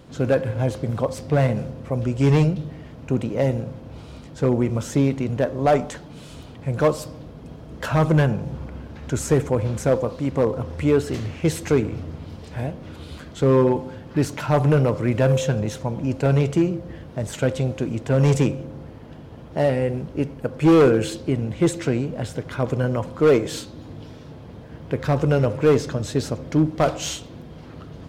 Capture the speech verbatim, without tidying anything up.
So that has been God's plan from beginning to the end. So we must see it in that light. And God's covenant to save for himself a people appears in history. Eh? So this covenant of redemption is from eternity and stretching to eternity. And it appears in history as the covenant of grace. The covenant of grace consists of two parts.